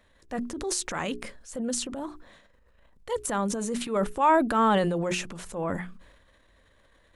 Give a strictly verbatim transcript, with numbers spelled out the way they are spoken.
"Vegetable strike?" said Mister Bell. "That sounds as if you were far gone in the worship of Thor."